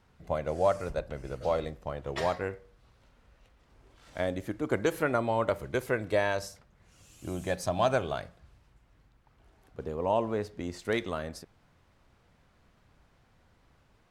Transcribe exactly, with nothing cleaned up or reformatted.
point of water, that may be the boiling point of water. And if you took a different amount of a different gas, you will get some other line. But they will always be straight lines.